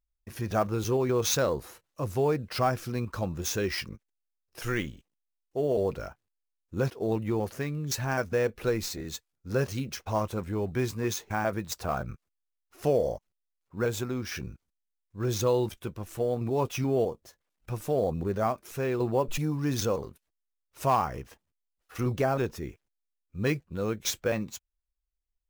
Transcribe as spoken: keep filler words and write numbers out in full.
If it others or yourself, avoid trifling conversation. three. Order. Let all your things have their places, let each part of your business have its time. four. Resolution. Resolve to perform what you ought, perform without fail what you resolve. five. Frugality. Make no expense.